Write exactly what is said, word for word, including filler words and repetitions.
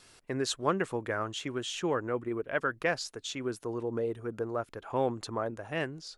In this wonderful gown she was sure nobody would ever guess that she was the little maid who had been left at home to mind the hens.